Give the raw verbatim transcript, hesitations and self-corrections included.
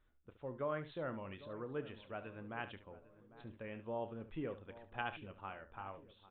The foregoing ceremonies are religious rather than magical, since they involve an appeal to the compassion of higher powers.